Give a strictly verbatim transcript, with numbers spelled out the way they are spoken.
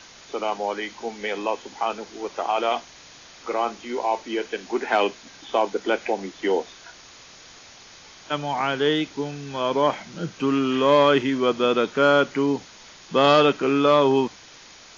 Assalamu alaikum. May Allah subhanahu wa ta'ala grant you afiyat and good health. Saab, the platform is yours. Assalamu alaikum wa rahmatullahi wa barakatuh. Barakallahu